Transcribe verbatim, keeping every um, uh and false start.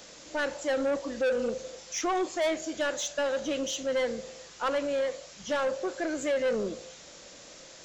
партиянын өкүлдөрүнүн чоң саясий жарыштагы жеңиши менен ал эми жалпы кыргыз элинин